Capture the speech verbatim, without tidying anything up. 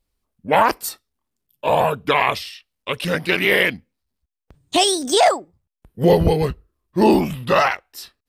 What? Oh, gosh. I can't get in. Hey, you! Whoa, whoa, whoa. Who's that?